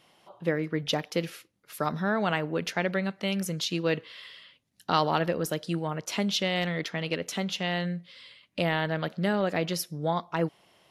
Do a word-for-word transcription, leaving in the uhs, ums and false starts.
very rejected f- from her when I would try to bring up things, and she would, a lot of it was like, you want attention, or you're trying to get attention. And I'm like, no, like I just want, I